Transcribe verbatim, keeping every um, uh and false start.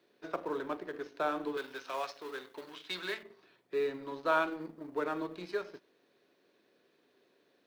esta problemática que se está dando del desabasto del combustible. Eh, nos dan buenas noticias.